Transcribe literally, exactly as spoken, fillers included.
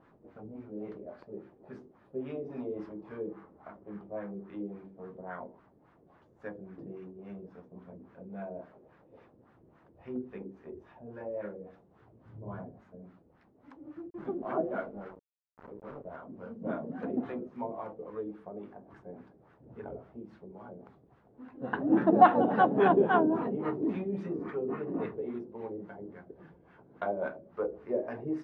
I knew really actually, because for years and years we could. I've been playing with Ian for about seventeen years or something, and uh, he thinks it's hilarious, my accent. I don't know what it's about, but well, he thinks my, I've got a really funny accent. You know, he's from Wales. He refuses to admit it, but he was born in Bangor. Uh, but yeah, and his